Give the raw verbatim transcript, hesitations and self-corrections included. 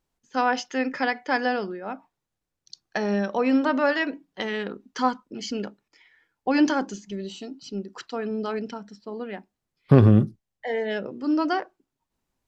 savaştığın karakterler oluyor. Ee, oyunda böyle e, taht şimdi oyun tahtası gibi düşün. Şimdi kutu oyununda oyun tahtası olur ya. Hı hı. Ee, bunda da